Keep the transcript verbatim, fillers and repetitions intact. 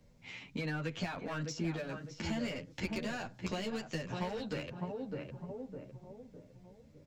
You know, the cat you know, wants the cat you to wants pet you it, pick it up, pick play it up, with it, hold it. Hold it. Hold it. Hold it.